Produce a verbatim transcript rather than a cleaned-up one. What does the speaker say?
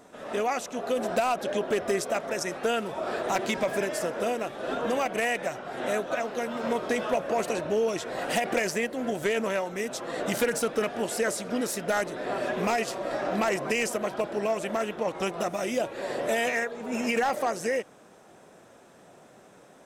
Eu acho que o candidato que o P T está apresentando aqui para Feira de Santana não agrega, é, é, não tem propostas boas, representa um governo realmente, e Feira de Santana, por ser a segunda cidade mais, mais densa, mais populosa e mais importante da Bahia, é, irá fazer